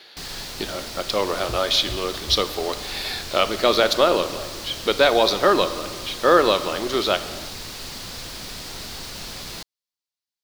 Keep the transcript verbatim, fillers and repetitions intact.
You know, I told her how nice she looked and so forth, uh, because that's my love language. But that wasn't her love language. Her love language was acting.